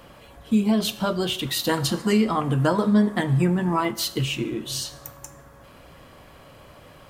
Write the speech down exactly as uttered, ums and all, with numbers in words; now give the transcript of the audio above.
He has published extensively on development and human rights issues.